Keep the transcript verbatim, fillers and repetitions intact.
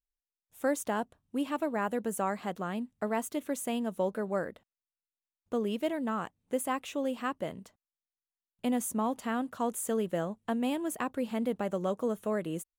First up, we have a rather bizarre headline, "Arrested for saying a vulgar word." Believe it or not, this actually happened. In a small town called Sillyville, a man was apprehended by the local authorities